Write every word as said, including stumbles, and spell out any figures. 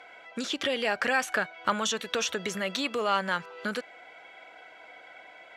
Не хитрая ли окраска, а может и то, что без ноги была она, но до